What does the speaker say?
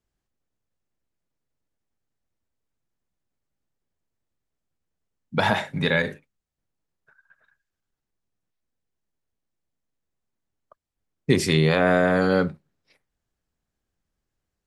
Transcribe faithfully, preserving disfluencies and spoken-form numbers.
Beh, direi. Sì, sì, eh,